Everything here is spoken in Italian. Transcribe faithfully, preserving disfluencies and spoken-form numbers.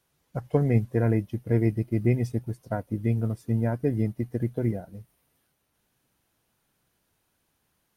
Attualmente la legge prevede che i beni sequestrati vengano assegnati agli enti territoriali.